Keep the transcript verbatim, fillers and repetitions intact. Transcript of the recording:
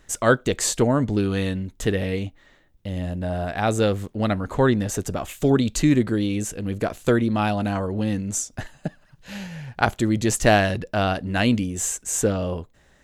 This Arctic storm blew in today, and uh, as of when I'm recording this, it's about forty-two degrees, and we've got thirty mile an hour winds after we just had uh, nineties. So